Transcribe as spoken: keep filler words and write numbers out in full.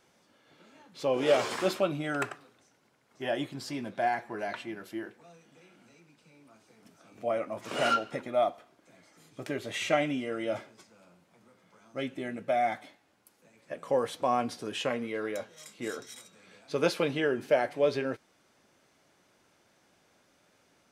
So yeah, this one here, yeah, you can see in the back where it actually interfered. Boy, I don't know if the camera will pick it up, but there's a shiny area right there in the back that corresponds to the shiny area here. So this one here, in fact, was interfered.